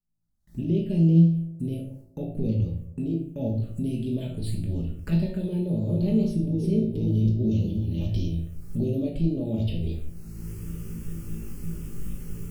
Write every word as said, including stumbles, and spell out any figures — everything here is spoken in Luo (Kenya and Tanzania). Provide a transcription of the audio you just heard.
Lee ka lee ne okwedo ni ok ne gimako sibuor. Kata kamano, ndani ya sibuor osepenje gweno matin. Gweno matin nowacho ni